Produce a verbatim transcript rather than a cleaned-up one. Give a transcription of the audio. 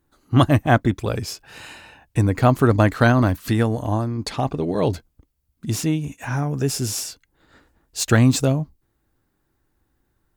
my happy place. In the comfort of my crown, I feel on top of the world. You see how this is strange, though?